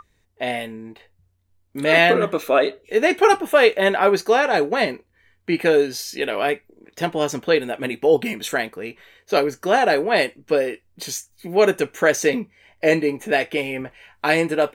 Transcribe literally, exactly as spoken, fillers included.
And man, they put up a fight. They put up a fight, and I was glad I went because, you know, I Temple hasn't played in that many bowl games, frankly. So I was glad I went, but just what a depressing ending to that game. I ended up